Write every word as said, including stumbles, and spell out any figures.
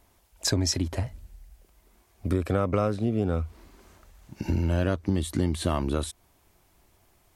Co myslíte? Pěkná bláznivina. Nerad myslím sám zas.